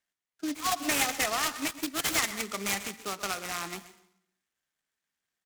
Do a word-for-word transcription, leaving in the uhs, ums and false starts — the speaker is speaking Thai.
คือชอบแมว แต่ว่าไม่คิดว่า อยากอยู่กับแมวติดตัวตลอดเวลาไหม?